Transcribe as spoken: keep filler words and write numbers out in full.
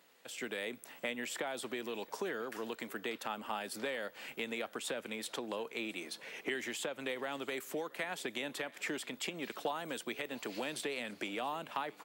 Yesterday, and your skies will be a little clearer. We're looking for daytime highs there in the upper seventies to low eighties. Here's your seven-day round the bay forecast. Again, temperatures continue to climb as we head into Wednesday and beyond. High